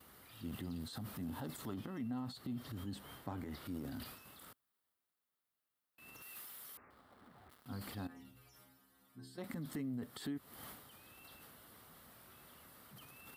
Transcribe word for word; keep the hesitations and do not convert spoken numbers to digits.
You're doing something hopefully very nasty to this bugger here. Okay. The second thing that two